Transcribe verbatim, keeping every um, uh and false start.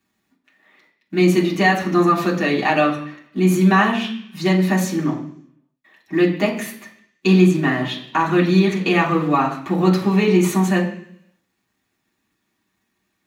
Mais c'est du théâtre dans un fauteuil, alors les images viennent facilement. Le texte et les images, à relire et à revoir pour retrouver les sensations.